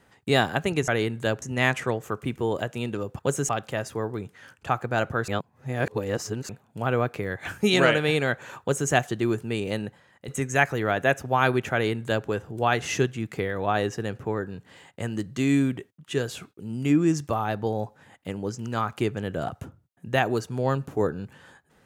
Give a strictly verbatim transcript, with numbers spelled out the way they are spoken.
Yeah, I think it's it's natural for people at the end of a what's this podcast where we talk about a person. You know, yeah, and why do I care? you know right. what I mean? Or what's this have to do with me? And it's exactly right. That's why we try to end up with why should you care? Why is it important? And the dude just knew his Bible and was not giving it up. That was more important